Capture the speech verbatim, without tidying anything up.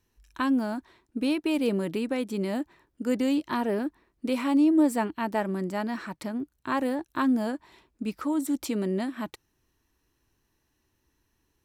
आङो बे बेरे मोदै बायदिनो गोदै आरो देहानि मोजां आदार मोनजानो हाथों आरो आङो बिखौ जुथि मोननो हाथों।